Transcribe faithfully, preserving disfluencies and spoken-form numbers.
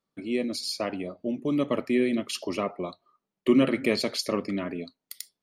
guia necessària, un punt de partida inexcusable, d'una riquesa extraordinària.